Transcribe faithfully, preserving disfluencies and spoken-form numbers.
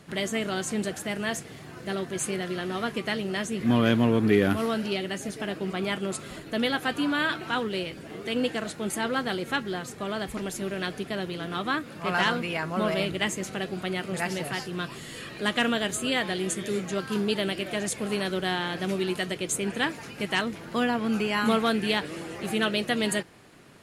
Empresa i Relacions Externes de l'U P C de Vilanova. Què tal, Ignasi? Molt bé, molt bon dia. Molt bon dia, gràcies per acompanyar-nos. També la Fàtima Paule, tècnica responsable de l'E F A B, l'Escola de Formació Aeronàutica de Vilanova. Què tal? Bon dia, molt bé. Molt bé, gràcies per acompanyar-nos també, Fàtima. La Carme Garcia, de l'Institut Joaquim Mir, en aquest cas és coordinadora de mobilitat d'aquest centre. Què tal? Hola, bon dia. Molt bon dia. I finalment també ens